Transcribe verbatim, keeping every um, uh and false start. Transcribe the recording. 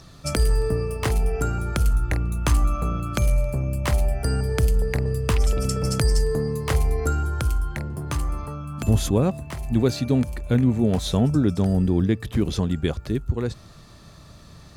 Bonsoir, nous voici donc à nouveau ensemble dans nos lectures en liberté pour la